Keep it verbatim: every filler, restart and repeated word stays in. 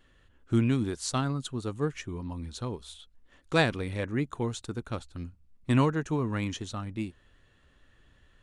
who knew that silence was a virtue among his hosts, gladly had recourse to the custom in order to arrange his idea.